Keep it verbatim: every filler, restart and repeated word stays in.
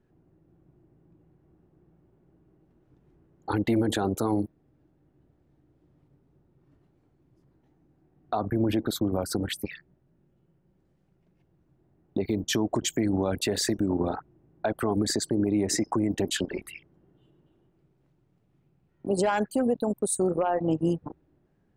Aunty मैं जानता हूं आप भी मुझे कसूरवार समझती हैं, लेकिन जो कुछ भी हुआ जैसे भी हुआ आई प्रॉमिस इसमें मेरी ऐसी कोई इंटेंशन नहीं थी। मैं जानती हूँ कि तुम कसूरवार नहीं हो,